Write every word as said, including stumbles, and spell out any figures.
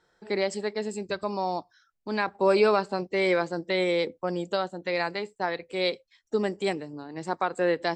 Quería decirte que se sintió como un apoyo bastante, bastante bonito, bastante grande, saber que tú me entiendes, ¿no? En esa parte de te